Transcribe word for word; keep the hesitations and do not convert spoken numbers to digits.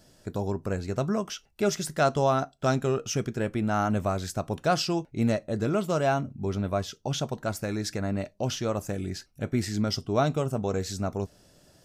και το WordPress για τα blogs και ουσιαστικά το, το Anchor σου επιτρέπει να ανεβάζεις τα podcast σου. Είναι εντελώς δωρεάν, μπορείς να ανεβάσεις όσα podcast θέλεις και να είναι όση ώρα θέλεις. Επίσης μέσω του Anchor θα μπορέσεις να προωθήσεις